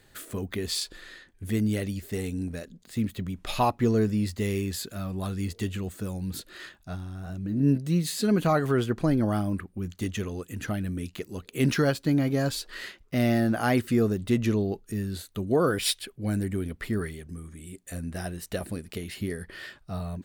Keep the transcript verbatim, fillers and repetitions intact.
focus vignette-y thing that seems to be popular these days, uh, a lot of these digital films. Um, and these cinematographers, they're playing around with digital and trying to make it look interesting, I guess. And I feel that digital is the worst when they're doing a period movie, and that is definitely the case here. Um,